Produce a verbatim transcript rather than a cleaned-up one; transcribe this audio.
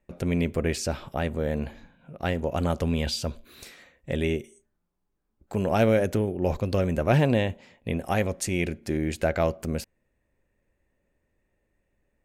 minipodissa aivojen aivoanatomiassa. Eli kun aivojen etulohkon toiminta vähenee, niin aivot siirtyy sitä kautta myös